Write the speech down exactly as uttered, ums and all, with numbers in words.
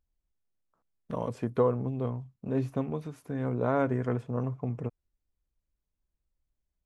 No, sí, todo el mundo. Necesitamos este, hablar y relacionarnos con personas.